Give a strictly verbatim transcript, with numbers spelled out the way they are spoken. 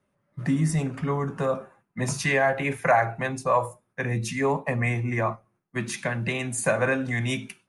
These include the Mischiati fragments of Reggio Emilia, which contain several unique